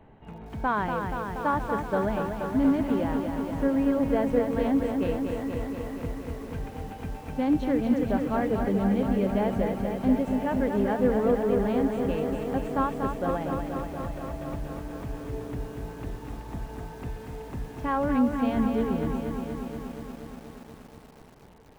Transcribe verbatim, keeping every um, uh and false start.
five. Tsatsas Valley, Namibia, surreal desert landscapes. Venture into the heart of the Namibia desert and discover the otherworldly landscapes of Tsatsas Valley. Towering sand dunes.